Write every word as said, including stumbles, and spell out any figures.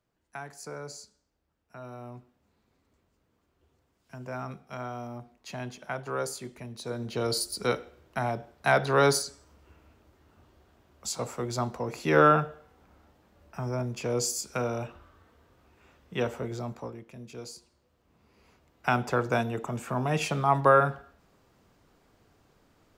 access, uh, and then uh, change address. You can then just uh, add address. So for example here, and then just, uh, yeah, for example, you can just enter then your confirmation number.